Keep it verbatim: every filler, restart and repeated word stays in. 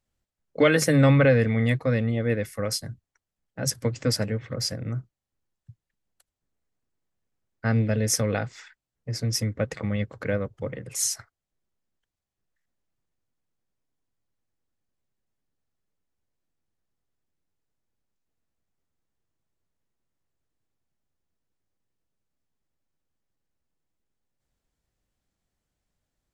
¿Cuál es el nombre del muñeco de nieve de Frozen? Hace poquito salió Frozen, ¿no? Ándale, es Olaf. Es un simpático muñeco creado por Elsa.